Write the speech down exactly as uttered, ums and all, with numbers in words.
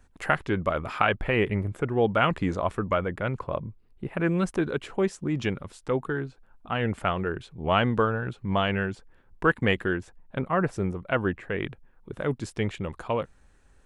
Attracted by the high pay and considerable bounties offered by the gun club, he had enlisted a choice legion of stokers, iron founders, lime burners, miners, brickmakers, and artisans of every trade, without distinction of color.